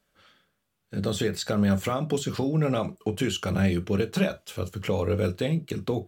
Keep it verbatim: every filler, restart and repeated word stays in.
de sovjetiska armén fram positionerna och tyskarna är ju på reträtt, för att förklara det väldigt enkelt. Och